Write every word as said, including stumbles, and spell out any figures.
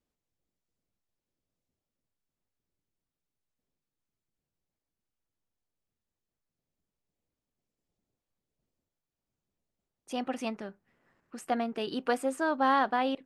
cien por ciento, justamente. Y pues eso va, va a ir